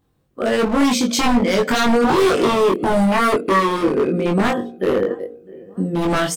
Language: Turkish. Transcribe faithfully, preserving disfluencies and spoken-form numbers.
E, bu iş için e, Kanuni e, ünlü e, mimar e, Mimar